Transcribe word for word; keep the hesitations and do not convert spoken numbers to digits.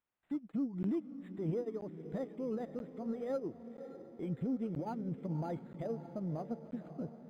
Did you live to hear your special letters from the elves, including one from myself and Mother Christmas?